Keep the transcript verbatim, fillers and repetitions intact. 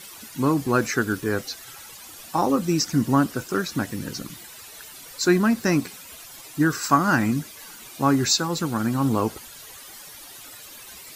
low blood sugar dips, all of these can blunt the thirst mechanism. So you might think you're fine while your cells are running on low